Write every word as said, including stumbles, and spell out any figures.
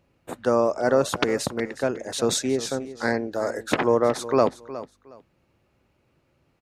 the Aerospace Medical Association and the Explorers Club.